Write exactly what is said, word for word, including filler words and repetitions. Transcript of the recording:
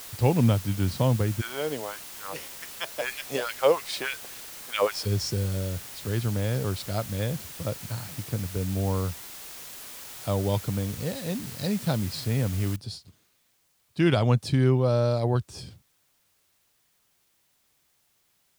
I told him not to do the song, but he did it anyway. You know, and you're like, oh shit. You know, it says uh, it's Razor mad or Scott mad, but nah, he couldn't have been more uh, welcoming. And anytime you see him, he would just, dude. I went to, uh, I worked